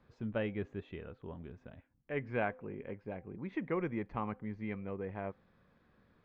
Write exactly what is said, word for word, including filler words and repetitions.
in Vegas this year. That's all I'm going to say. Exactly, exactly. We should go to the Atomic Museum, though, they have.